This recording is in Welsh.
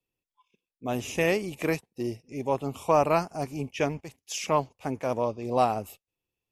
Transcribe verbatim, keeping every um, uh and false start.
Mae lle i gredu ei fod yn chwarae ag injan betrol pan gafodd ei ladd.